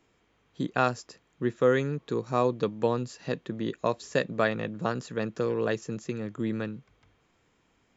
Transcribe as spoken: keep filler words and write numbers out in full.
he asked, referring to how the bonds had to be offset by an advanced rental licensing agreement